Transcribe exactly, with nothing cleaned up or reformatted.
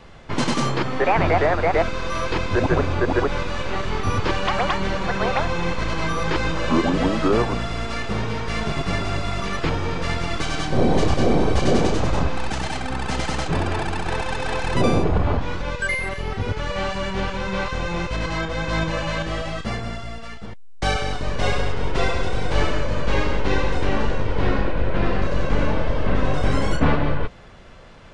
Damage, damage, damage.